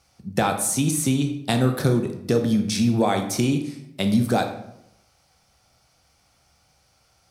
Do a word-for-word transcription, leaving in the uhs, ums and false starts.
.cc, enter code W G Y T, and you've got